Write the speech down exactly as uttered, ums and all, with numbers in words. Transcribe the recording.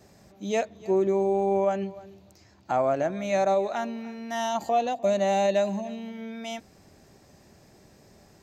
يأكلون أولم يروا أنا خلقنا لهم